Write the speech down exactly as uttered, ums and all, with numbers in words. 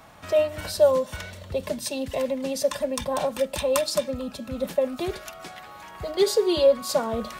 thing so they can see if enemies are coming out of the cave, so they need to be defended. And this is the inside.